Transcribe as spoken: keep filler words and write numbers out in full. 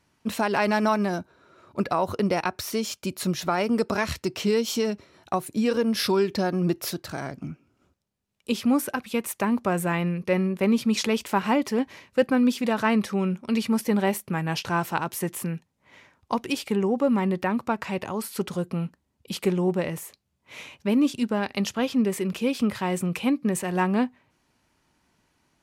Fall einer Nonne und auch in der Absicht, die zum Schweigen gebrachte Kirche auf ihren Schultern mitzutragen. Ich muss ab jetzt dankbar sein, denn wenn ich mich schlecht verhalte, wird man mich wieder reintun und ich muss den Rest meiner Strafe absitzen. Ob ich gelobe, meine Dankbarkeit auszudrücken? Ich gelobe es. Wenn ich über Entsprechendes in Kirchenkreisen Kenntnis erlange,